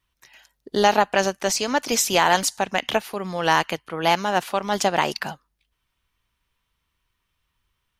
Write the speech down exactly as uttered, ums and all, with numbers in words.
La representació matricial ens permet reformular aquest problema de forma algebraica.